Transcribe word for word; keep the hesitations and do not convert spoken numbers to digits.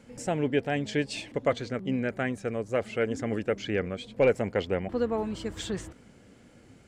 Sam lubię tańczyć, popatrzeć na inne tańce, no zawsze niesamowita przyjemność. Polecam każdemu. Podobało mi się wszystko.